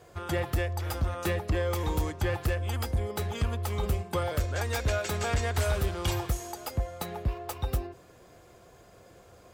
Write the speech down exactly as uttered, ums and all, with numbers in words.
Jeje, jeje, oh, jeje. Give it to me, give it to me. Well, man, you darling, man, you darling, oh.